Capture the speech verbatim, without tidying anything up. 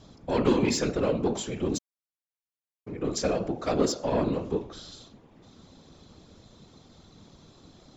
Although we center on books, we don't we don't sell our book covers or notebooks.